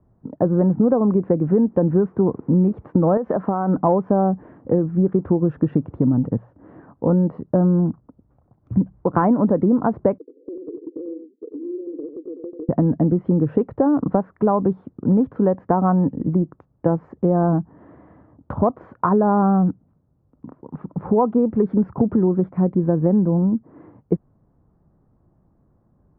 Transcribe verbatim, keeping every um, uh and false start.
also wenn es nur darum geht, wer gewinnt, dann wirst du nichts Neues erfahren, außer äh, wie rhetorisch geschickt jemand ist. Und ähm, rein unter dem Aspekt ein, ein bisschen geschickter, was glaube ich nicht zuletzt daran liegt, dass er trotz aller vorgeblichen Skrupellosigkeit dieser Sendung